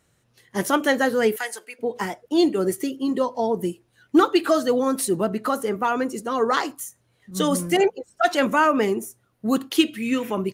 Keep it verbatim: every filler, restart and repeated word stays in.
And sometimes that's why you find some people are indoor. They stay indoor all day. Not because they want to, but because the environment is not right. Mm-hmm. So staying in such environments would keep you from becoming